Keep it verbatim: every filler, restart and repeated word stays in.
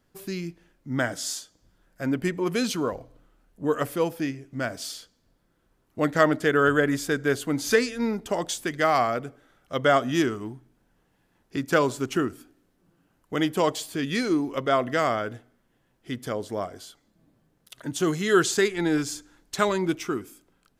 filthy mess. And the people of Israel were a filthy mess. One commentator I read, he said this: when Satan talks to God about you, he tells the truth. When he talks to you about God, he tells lies. And so here Satan is telling the truth